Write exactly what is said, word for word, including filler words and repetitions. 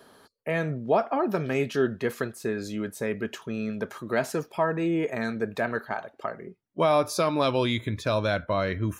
And what are the major differences, you would say, between the Progressive Party and the Democratic Party? Well, at some level, you can tell that by who